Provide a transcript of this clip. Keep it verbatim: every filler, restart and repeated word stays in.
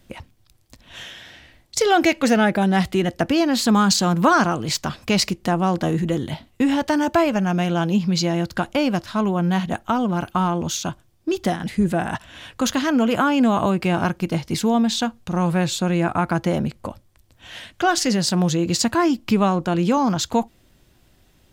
Silloin Kekkosen aikaan nähtiin, että pienessä maassa on vaarallista keskittää valta yhdelle. Yhä tänä päivänä meillä on ihmisiä, jotka eivät halua nähdä Alvar Aallossa mitään hyvää, koska hän oli ainoa oikea arkkitehti Suomessa, professori ja akateemikko. Klassisessa musiikissa kaikki valta oli Joonas Kokko.